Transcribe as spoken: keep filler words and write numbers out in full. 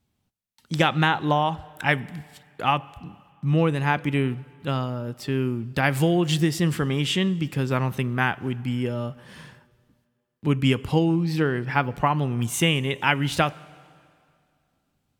You got Matt Law. I, I'm more than happy to uh, to divulge this information because I don't think Matt would be uh, would be opposed or have a problem with me saying it. I reached out